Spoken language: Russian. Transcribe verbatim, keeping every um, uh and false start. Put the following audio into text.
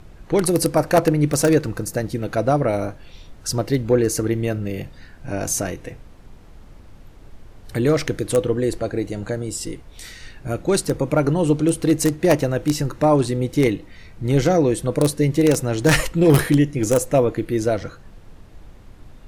Пользоваться подкатами не по советам Константина Кадавра, а смотреть более современные э, сайты. Лёшка, пятьсот рублей с покрытием комиссии. Костя, по прогнозу плюс тридцать пять, а на писинг-паузе метель. Не жалуюсь, но просто интересно ждать новых летних заставок и пейзажах.